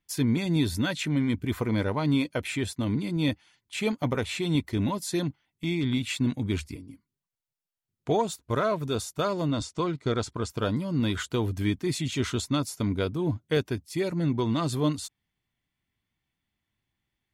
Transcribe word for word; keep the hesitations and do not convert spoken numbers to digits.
менее значимыми при формировании общественного мнения, чем обращение к эмоциям и личным убеждениям. Постправда стала настолько распространенной, что в две тысячи шестнадцатом году этот термин был назван